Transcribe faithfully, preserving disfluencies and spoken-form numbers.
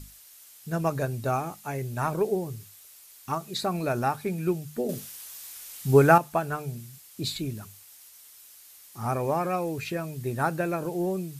na maganda ay naroon ang isang lalaking lumpong mula pa ng isilang. Araw-araw siyang dinadala roon